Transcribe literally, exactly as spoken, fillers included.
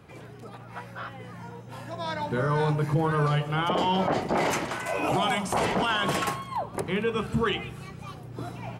Darryl in the corner right now. Running splash into the three.